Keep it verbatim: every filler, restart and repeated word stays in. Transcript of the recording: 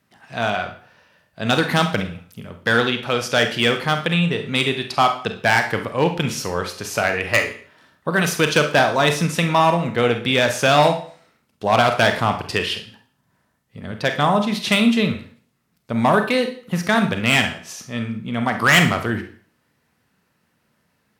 Uh, another company, you know, barely post-I P O company that made it atop the back of open source decided, hey, we're going to switch up that licensing model and go to B S L, blot out that competition. You know, technology's changing. The market has gone bananas. And, you know, my grandmother,